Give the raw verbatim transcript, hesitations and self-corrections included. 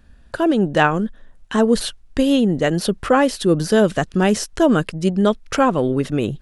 Coming down, I was pained and surprised to observe that my stomach did not travel with me.